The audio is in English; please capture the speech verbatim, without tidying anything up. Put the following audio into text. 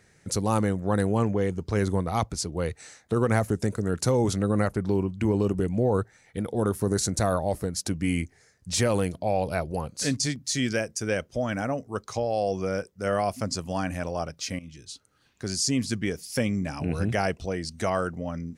It's a lineman running one way, the play is going the opposite way. They're going to have to think on their toes, and they're going to have to do a little bit more in order for this entire offense to be gelling all at once. And to, to that to that point, I don't recall that their offensive line had a lot of changes, because it seems to be a thing now mm-hmm. where a guy plays guard one